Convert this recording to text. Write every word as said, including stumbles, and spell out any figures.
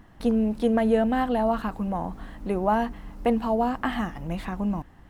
กินกินมาเยอะมากแล้วอะค่ะคุณหมอหรือว่าเป็นเพราะว่าอาหารไหมคะคุณหมอ